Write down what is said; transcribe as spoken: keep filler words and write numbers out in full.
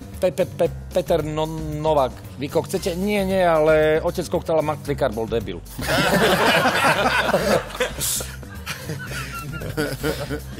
Pe, pe, pe, Peter no, Novák. Vy ko chcete? Nie, nie, ale otec koktala Matvykar bol debil.